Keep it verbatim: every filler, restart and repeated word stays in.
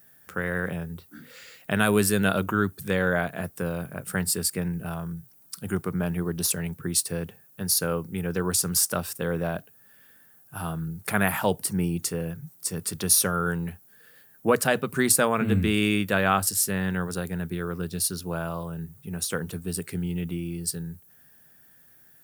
prayer, and and I was in a group there at, at the at Franciscan, um, a group of men who were discerning priesthood, and so you know there was some stuff there that um, kind of helped me to to to discern what type of priest I wanted mm. to be, diocesan, or was I going to be a religious as well, and you know starting to visit communities and